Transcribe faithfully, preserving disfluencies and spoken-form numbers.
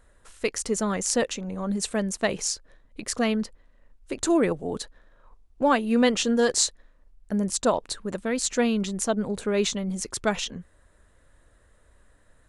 fixed his eyes searchingly on his friend's face, exclaimed, "Victoria Ward? Why, you mentioned that—" and then stopped with a very strange and sudden alteration in his expression.